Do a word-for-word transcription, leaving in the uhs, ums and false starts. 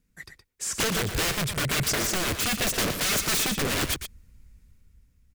Scheduled package pickups is the cheapest and fastest shipping option.